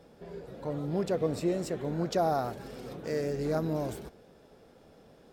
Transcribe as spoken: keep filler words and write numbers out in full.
Con mucha conciencia, con mucha, eh, digamos,